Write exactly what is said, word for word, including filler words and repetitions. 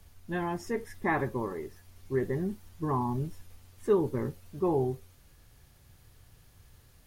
There are six categories: ribbon, bronze, silver, gold.